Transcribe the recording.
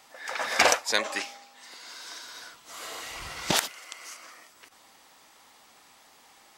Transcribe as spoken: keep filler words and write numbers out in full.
It's empty.